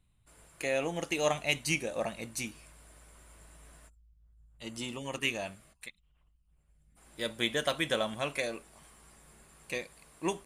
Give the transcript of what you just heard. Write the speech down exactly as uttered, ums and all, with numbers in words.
Kayak lu ngerti orang edgy gak? Orang edgy. Edgy lu ngerti kan? Kayak, ya beda tapi dalam hal kayak kayak lu